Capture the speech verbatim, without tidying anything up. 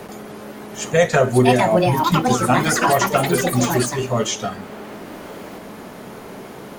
Später wurde er auch Mitglied des Landesvorstandes in Schleswig-Holstein.